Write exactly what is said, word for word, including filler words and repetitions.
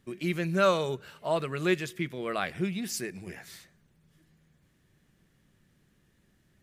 even though all the religious people were like, who you sitting with?